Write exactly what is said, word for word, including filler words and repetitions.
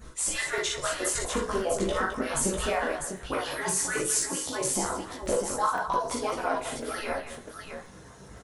Secret lands quickly at the dark mass of terror, when you hear a sweet squeaking sound that is not altogether unfamiliar.